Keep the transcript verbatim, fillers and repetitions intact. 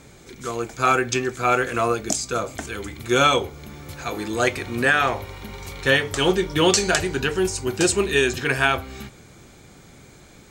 garlic powder, ginger powder, and all that good stuff. There we go. How we like it now. Okay. The only thing, the only thing that I think the difference with this one is you're gonna have